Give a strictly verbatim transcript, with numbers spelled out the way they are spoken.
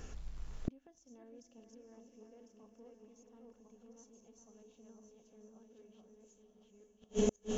Different scenarios can be configured for both peacetime contingency and conventional military operations.